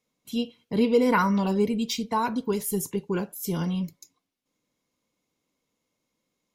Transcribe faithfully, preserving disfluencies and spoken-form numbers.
riveleranno la veridicità di queste speculazioni.